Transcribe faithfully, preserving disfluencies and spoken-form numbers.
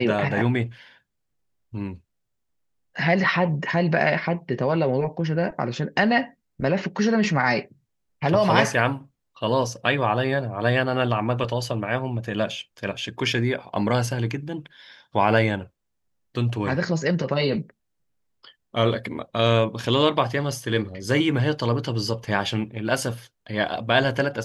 ايوه. ده ده ه- يومي. مم. هل حد هل بقى حد تولى موضوع الكوشه ده؟ علشان انا ملف الكوشه ده مش معايا. هل طب هو خلاص يا معاك؟ عم، خلاص، ايوه، عليا انا عليا انا انا اللي عمال بتواصل معاهم. ما تقلقش ما تقلقش، الكوشه دي امرها سهل جدا، وعليا انا. دونت وري. هتخلص امتى طيب؟ اقول لك آه خلال اربع ايام استلمها زي ما هي طلبتها بالظبط. هي عشان للاسف هي بقى لها ثلاث